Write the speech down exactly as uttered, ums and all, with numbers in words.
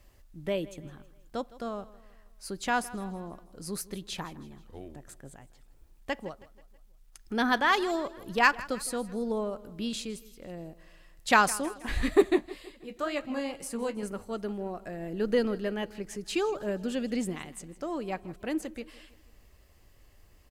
дейтинга, тобто сучасного зустрічання, так сказати. Так от, нагадаю, як то все було більшість е, часу, і то, як ми сьогодні знаходимо е, людину для Netflix і Chill, е, дуже відрізняється від того, як ми, в принципі,